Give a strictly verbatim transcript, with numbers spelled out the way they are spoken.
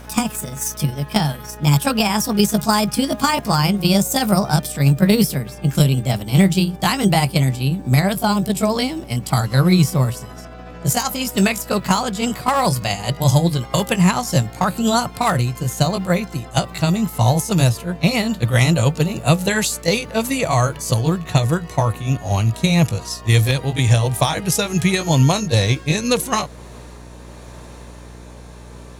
Texas to the coast. Natural gas will be supplied to the pipeline via several upstream producers, including Devon Energy, Diamondback Energy, Marathon Petroleum, and Targa Resources. The Southeast New Mexico College in Carlsbad will hold an open house and parking lot party to celebrate the upcoming fall semester and the grand opening of their state-of-the-art solar-covered parking on campus. The event will be held five to seven p m on Monday in the front